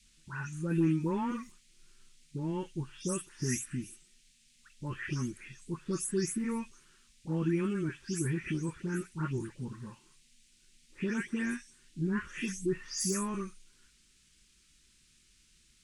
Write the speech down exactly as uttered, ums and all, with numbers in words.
اولین بار با استاد سیفی آشنا میشه. استاد سیفی رو قاریان مصری بهش میگفتن ابوالقرا، چرا که نقش بسیار